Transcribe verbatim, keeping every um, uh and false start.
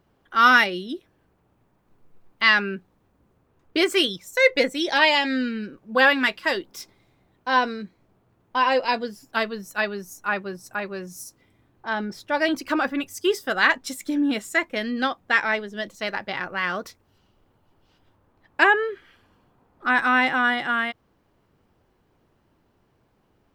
I am busy. So busy. I am wearing my coat. Um, I, I was, I was, I was, I was, I was, um, struggling to come up with an excuse for that. Just give me a second. Not that I was meant to say that bit out loud. Um, I, I, I, I...